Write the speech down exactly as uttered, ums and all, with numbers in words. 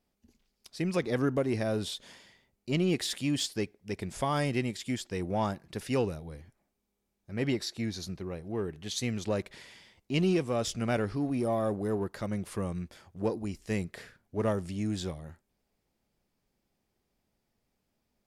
Seems like everybody has any excuse they, they can find, any excuse they want to feel that way. And maybe excuse isn't the right word. It just seems like any of us, no matter who we are, where we're coming from, what we think, what our views are,